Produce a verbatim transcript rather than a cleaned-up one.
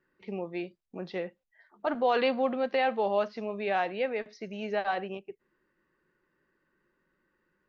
थी मूवी मुझे। और बॉलीवुड में तो यार बहुत सी मूवी आ रही है, वेब सीरीज आ रही है।